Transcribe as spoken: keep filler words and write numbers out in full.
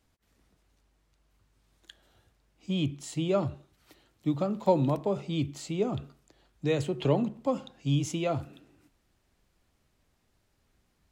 Hitsida. Du kan komme på hitsida. Det er så trångt på hisida.